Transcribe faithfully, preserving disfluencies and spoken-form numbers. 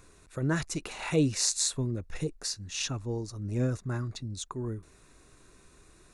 Frenetic haste swung the picks and shovels, and the earth mountains grew.